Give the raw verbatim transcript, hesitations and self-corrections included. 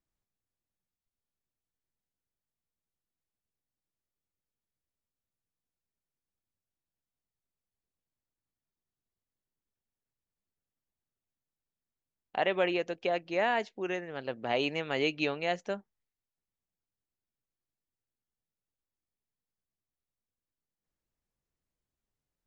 अरे बढ़िया। तो क्या किया आज पूरे दिन? मतलब भाई ने मजे किए होंगे आज तो।